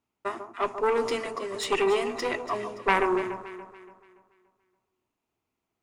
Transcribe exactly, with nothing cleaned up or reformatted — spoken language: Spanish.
Apolo tiene como sirviente a un cuervo.